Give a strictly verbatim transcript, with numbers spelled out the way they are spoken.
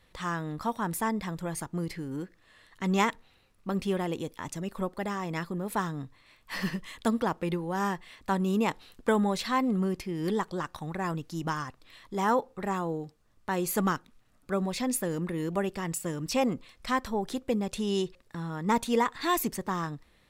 ทางข้อความสั้นทางโทรศัพท์มือถืออันเนี้ยบางทีรายละเอียดอาจจะไม่ครบก็ได้นะคุณผู้ฟัง ต้องกลับไปดูว่าตอนนี้เนี่ยโปรโมชั่นมือถือหลักๆของเราเนี่ยกี่บาทแล้วเราไปสมัครโปรโมชั่นเสริมหรือบริการเสริมเช่นค่าโทรคิดเป็นนาทีนาทีละห้าสิบสตางค์